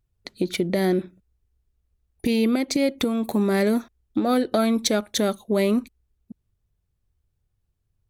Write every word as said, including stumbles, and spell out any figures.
icudan. Pii ma tye tung kumalo mol ony cokcok weng